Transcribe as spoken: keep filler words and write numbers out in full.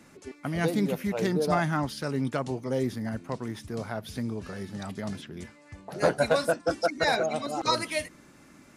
I mean, I think if you came to my house selling double glazing, I'd probably still have single glazing, I'll be honest with you. No, he wants to teach you now. He wants to get